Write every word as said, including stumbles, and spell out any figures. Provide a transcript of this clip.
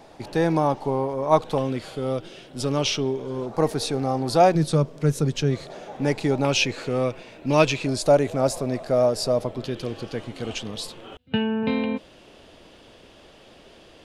Tema aktualnih za našu profesionalnu zajednicu, a predstavit će ih neki od naših mlađih ili starijih nastavnika sa Fakulteta elektrotehnike i računarstva.